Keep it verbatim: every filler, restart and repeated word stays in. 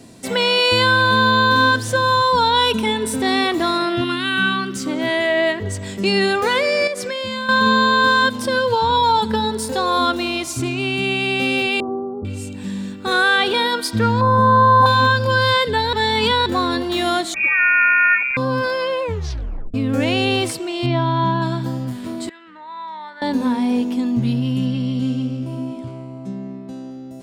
Me up so I can stand on mountains. You raise me up to walk on stormy seas. I am strong when I am on your shoulders. You raise me up to more than I can be.